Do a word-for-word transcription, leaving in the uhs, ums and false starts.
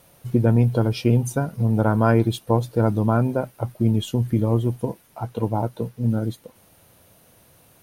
L'affidamento alla scienza non darà mai risposte alla domanda a cui nessun filosofo ha trovato una risposta.